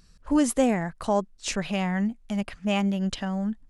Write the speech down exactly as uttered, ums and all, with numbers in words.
Who is there?" called Treherne in a commanding tone.